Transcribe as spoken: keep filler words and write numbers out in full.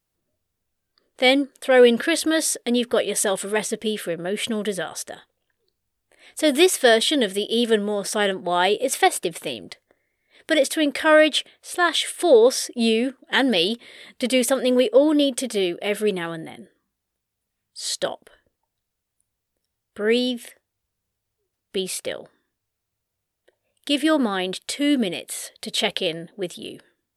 Then throw in Christmas and you've got yourself a recipe for emotional disaster. So this version of the Even More Silent Why is festive themed. But it's to encourage slash force you and me to do something we all need to do every now and then. Stop. Breathe. Be still. Give your mind two minutes to check in with you.